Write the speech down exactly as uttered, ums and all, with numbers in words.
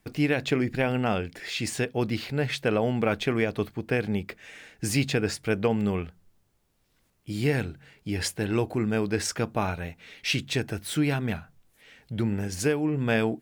Tirea celui prea înalt și se odihnește la umbra celui atotputernic, zice despre Domnul: El este locul meu de scăpare și cetățuia mea, Dumnezeul meu